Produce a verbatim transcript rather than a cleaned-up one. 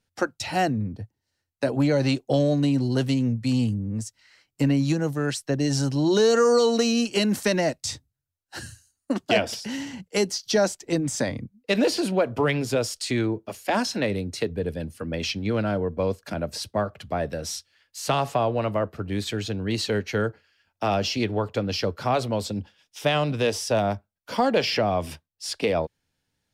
pretend that we are the only living beings in a universe that is literally infinite. Like, yes. It's just insane. And this is what brings us to a fascinating tidbit of information. You and I were both kind of sparked by this. Safa, one of our producers and researcher, uh, she had worked on the show Cosmos and found this uh, Kardashev scale.